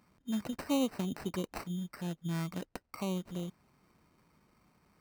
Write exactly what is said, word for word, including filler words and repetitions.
Not at all contradicting, said Margaret, coldly.